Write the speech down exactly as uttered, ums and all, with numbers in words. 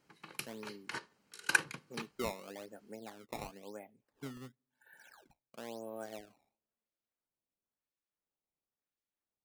มันมันเกี่ยวอะไรกับไม่ล้างจานแหวนโอ้ย